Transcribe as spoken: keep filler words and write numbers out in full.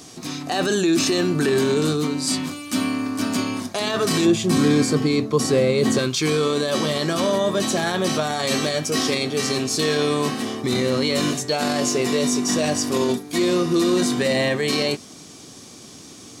Evolution blues. Evolution blues. Some people say it's untrue that when over time environmental changes ensue, millions die, say the successful few whose variation